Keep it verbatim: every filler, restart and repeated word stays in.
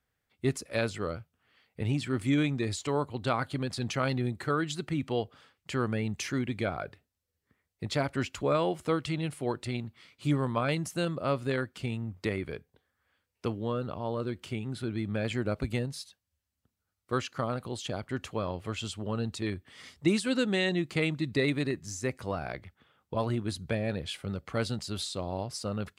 It's Ezra, and he's reviewing the historical documents and trying to encourage the people to remain true to God. In chapters twelve, thirteen, and fourteen, he reminds them of their King David, the one all other kings would be measured up against. First Chronicles chapter twelve, verses one and two. These were the men who came to David at Ziklag while he was banished from the presence of Saul, son of